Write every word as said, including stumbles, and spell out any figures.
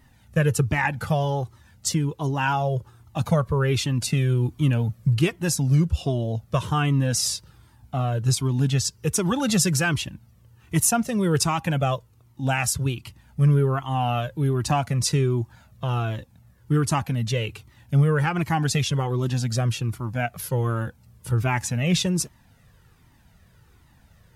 that it's a bad call to allow a corporation to, you know, get this loophole behind this, uh, this religious, it's a religious exemption. It's something we were talking about last week when we were, uh, we were talking to, uh, we were talking to Jake, and we were having a conversation about religious exemption for, va- for, for vaccinations.